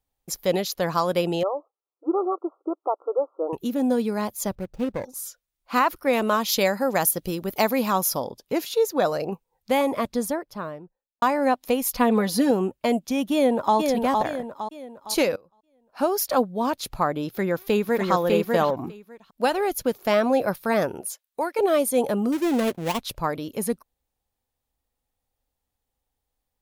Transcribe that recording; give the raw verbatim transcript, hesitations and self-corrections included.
finish their holiday meal, you don't have to skip that tradition even though you're at separate tables. Have Grandma share her recipe with every household, if she's willing. Then at dessert time, fire up FaceTime or Zoom and dig in all in, together. All in, all in, all Two, host a watch party for your favorite for your holiday favorite, film. Favorite, Whether it's with family or friends, organizing a movie night watch party is a